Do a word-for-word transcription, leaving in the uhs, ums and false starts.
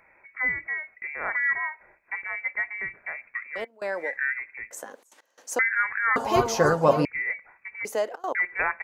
When, where will make sense. So the picture, what we said, oh,